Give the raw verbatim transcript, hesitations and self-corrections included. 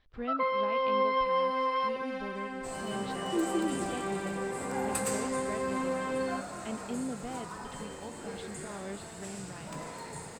Prim, right-angled paths, neatly bordered with plain chairs, and in the beds between old-fashioned flowers ran riot.